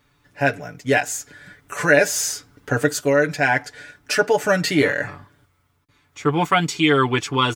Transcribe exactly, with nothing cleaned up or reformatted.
Headland, yes. Chris, perfect score intact. Triple Frontier. Uh-huh. Triple Frontier, which was